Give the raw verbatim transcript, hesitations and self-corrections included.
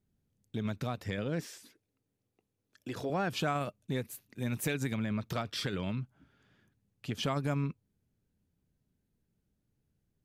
למטרת הרס. לכאורה אפשר לנצל את זה גם למטרת שלום, כי אפשר גם